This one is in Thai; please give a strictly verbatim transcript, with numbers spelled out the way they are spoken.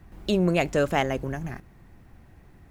อิงมึงอยากเจอแฟนอะไรกูนักหนา